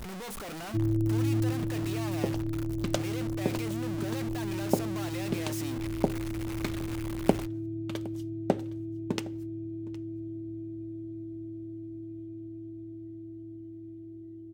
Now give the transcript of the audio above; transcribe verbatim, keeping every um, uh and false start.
ਅਨੁਭਵ ਕਰਨਾ ਪੂਰੀ ਤਰ੍ਹਾਂ ਘਟੀਆ ਹੈ। ਮੇਰੇ ਪੈਕੇਜ ਨੂੰ ਗਲਤ ਢੰਗ ਨਾਲ ਸੰਭਾਲਿਆ ਗਿਆ ਸੀ।